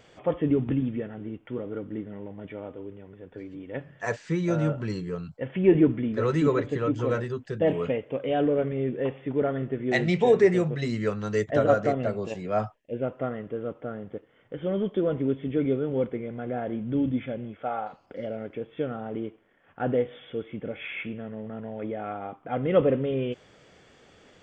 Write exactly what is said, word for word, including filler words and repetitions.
forse di Oblivion addirittura, per Oblivion non l'ho mai giocato, quindi non mi sento di dire. È figlio di Uh, Oblivion. È figlio di Oblivion. Te lo dico sì, perché l'ho giocati tutti e due. Perfetto, e allora mi, è sicuramente figlio È di nipote di Oblivion, detta, detta così, va? Esattamente, esattamente. E sono tutti quanti questi giochi open world che magari dodici anni fa erano eccezionali, adesso si trascinano una noia, almeno per me